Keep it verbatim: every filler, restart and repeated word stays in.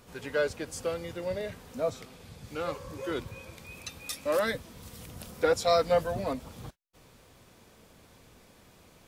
Did you guys get stung, either one of you? No, sir. No? Good. All right. That's hive number one.